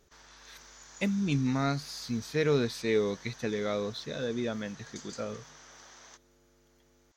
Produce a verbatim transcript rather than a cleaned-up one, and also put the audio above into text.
Es mi más sincero deseo que este legado sea debidamente ejecutado.